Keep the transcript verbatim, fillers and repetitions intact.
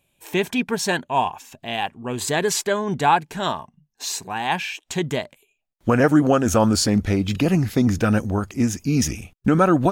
fifty percent off at rosettastone.com slash today. When everyone is on the same page, getting things done at work is easy. No matter what